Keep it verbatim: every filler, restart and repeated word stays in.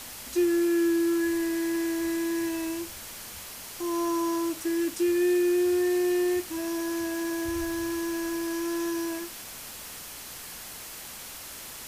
do it, all to do it there.